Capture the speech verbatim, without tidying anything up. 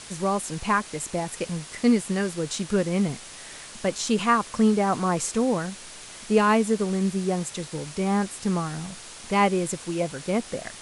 Ralston packed this basket, and goodness knows what she put in it. But she half cleaned out my store. The eyes of the Lindsay youngsters will dance tomorrow. That is, if we ever get there.